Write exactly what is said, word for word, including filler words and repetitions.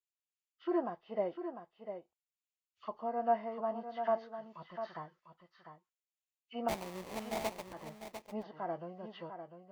フルマきれい、フルマきれい。心の平和に近づくお手伝い。今も水に出てまで自らの命を